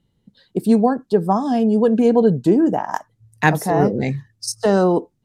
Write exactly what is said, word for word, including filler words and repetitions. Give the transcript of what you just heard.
If you weren't divine, you wouldn't be able to do that. Absolutely. Okay? So